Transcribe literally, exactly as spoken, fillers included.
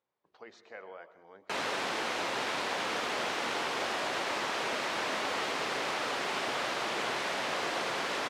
Replace Cadillac and Lincoln.